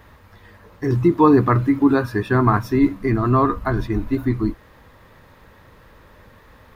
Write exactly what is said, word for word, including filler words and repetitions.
El tipo de partícula se llama así en honor al científico italiano Giuseppe Torricelli.